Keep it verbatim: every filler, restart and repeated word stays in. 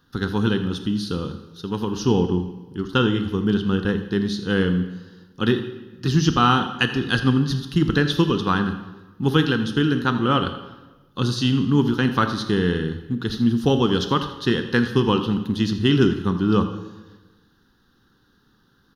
for jeg får heller ikke noget at spise, så, så hvorfor er du sur over, du jo stadigvæk ikke har fået middagsmad i dag, Dennis? Øhm, og det, det synes jeg bare, at det, altså når man kigger på dansk fodboldsvejene, hvorfor ikke lade dem spille den kamp lørdag? Og så sige, nu, nu er vi rent faktisk, øh, nu, nu forbereder vi os godt til, at dansk fodbold, som kan man sige, som helhed kan komme videre.